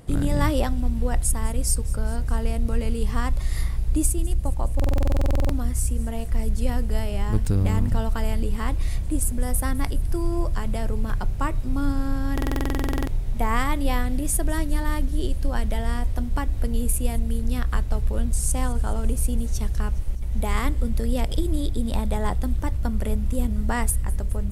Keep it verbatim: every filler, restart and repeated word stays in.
Inilah yang membuat Sari suka. Kalian boleh lihat di sini pokok-pokok masih mereka jaga ya. Betul. Dan kalau kalian lihat di sebelah sana itu ada rumah apartemen. Dan yang di sebelahnya lagi itu adalah tempat pengisian minyak ataupun sel kalau di sini cakap. Dan untuk yang ini, ini adalah tempat pemberhentian bus ataupun